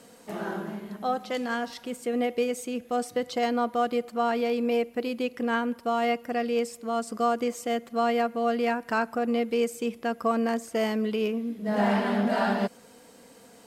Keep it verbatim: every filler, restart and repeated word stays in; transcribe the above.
Oče naš, ki si v nebesih, posvečeno bodi Tvoje ime, pridi k nam Tvoje kraljestvo, zgodi se Tvoja volja, kakor v nebesih, tako na zemlji. Daj nam danes